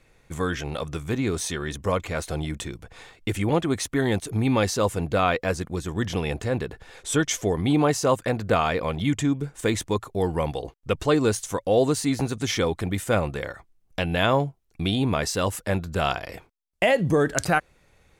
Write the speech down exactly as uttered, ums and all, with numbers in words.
version of the video series broadcast on YouTube. If you want to experience Me, Myself, and Die as it was originally intended, search for Me, Myself, and Die on YouTube, Facebook, or Rumble. The playlists for all the seasons of the show can be found there. And now, Me, Myself, and Die. Ed Burt attacked...